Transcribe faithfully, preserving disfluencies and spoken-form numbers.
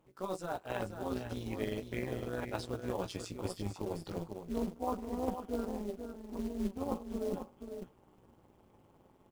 Cosa eh, vuol dire per la sua diocesi questo incontro? Non può essere un indotto